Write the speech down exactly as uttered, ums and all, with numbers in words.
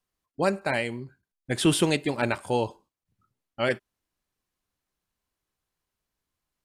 One time, nagsusungit yung anak ko. Okey.